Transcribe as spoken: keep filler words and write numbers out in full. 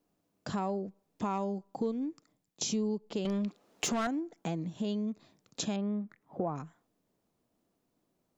Kuo Pao Kun, Chew Kheng Chuan and Heng Cheng Hwa.